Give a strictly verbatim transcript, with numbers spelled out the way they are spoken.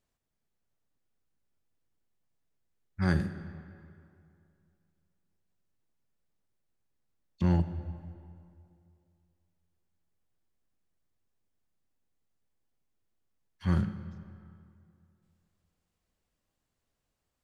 はい。うん。はい。